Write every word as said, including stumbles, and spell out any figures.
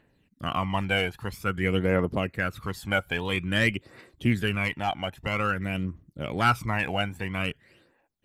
Uh, on Monday, as Chris said the other day on the podcast, Chris Smith, they laid an egg. Tuesday night, not much better. And then uh, last night, Wednesday night,